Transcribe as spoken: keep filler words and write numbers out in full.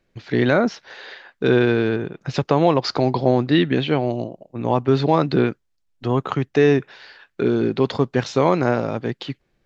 freelance. Euh, à un certain moment, lorsqu'on grandit, bien sûr, on, on aura besoin de, de recruter euh, d'autres personnes euh, avec qui